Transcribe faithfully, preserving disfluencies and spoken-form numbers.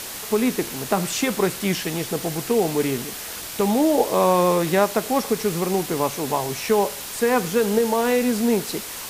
політиками. Там ще простіше, ніж на побутовому рівні. Тому е, я також хочу звернути вашу увагу, що це вже немає різниці.